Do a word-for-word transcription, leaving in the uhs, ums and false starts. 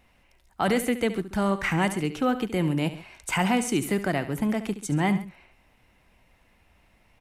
어렸을 때부터 강아지를 키웠기 때문에 잘할 수 있을 거라고 생각했지만